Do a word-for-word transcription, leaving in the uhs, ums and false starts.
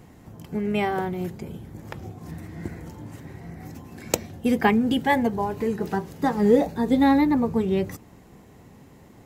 உண்மையானே தெரியும். இது கண்டிப்பாக அந்த பாட்டிலுக்கு பத்தாது, அதனால நம்ம கொஞ்சம் எக்ஸ்